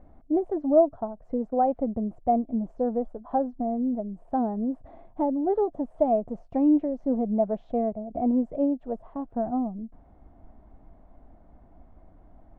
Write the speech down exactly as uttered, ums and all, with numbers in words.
Missus Wilcox, whose life had been spent in the service of husband and sons, had little to say to strangers who had never shared it, and whose age was half her own.